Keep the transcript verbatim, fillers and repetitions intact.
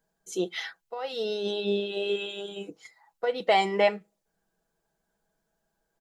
Sì, poi poi dipende.